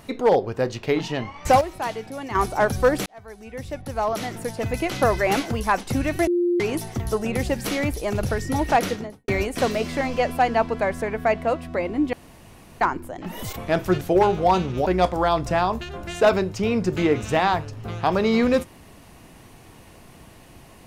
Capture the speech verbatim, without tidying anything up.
April with education. So excited to announce our first ever leadership development certificate program. We have two different series, the leadership series and the personal effectiveness series. So make sure and get signed up with our certified coach, Brandon Johnson. And for four one one up around town, seventeen to be exact, how many units?